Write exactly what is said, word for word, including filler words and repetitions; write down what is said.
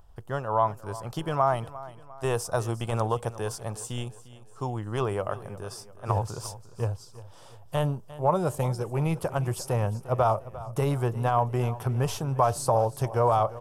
Like, you're in the wrong for this. And keep in mind this as we begin to look at this and see who we really are in this and yes. all of this. Yes. And one of the things that we need to understand about David now being commissioned by Saul to go out